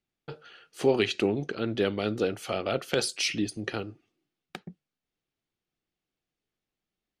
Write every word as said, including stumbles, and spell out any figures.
Vorrichtung, an der man sein Fahrrad festschließen kann.